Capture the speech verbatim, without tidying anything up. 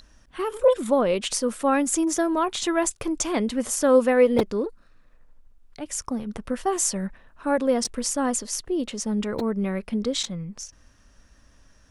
Have we voyaged so far and seen so much to rest content with so very little?" exclaimed the professor, hardly as precise of speech as under ordinary conditions.